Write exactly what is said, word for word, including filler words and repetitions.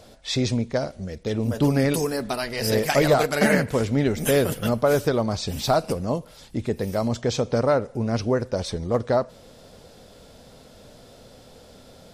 sísmica, meter un meter túnel, un túnel para que eh, se caiga. Oiga, pues mire usted, no parece lo más sensato, ¿no? Y que tengamos que soterrar unas huertas en Lorca